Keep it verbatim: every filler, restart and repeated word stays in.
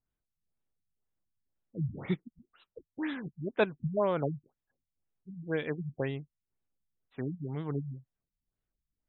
Yo tal no, no, es está ahí. Sí, muy bonito.